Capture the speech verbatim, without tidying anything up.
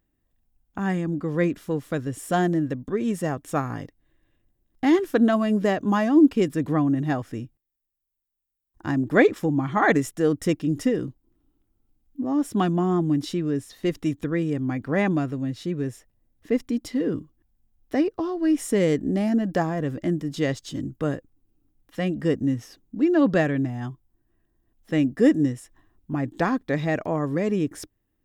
I am grateful for the sun and the breeze outside, and for knowing that my own kids are grown and healthy. I'm grateful my heart is still ticking too. Lost my mom when she was fifty-three and my grandmother when she was fifty-two. They always said Nana died of indigestion, but thank goodness we know better now. Thank goodness my doctor had already explained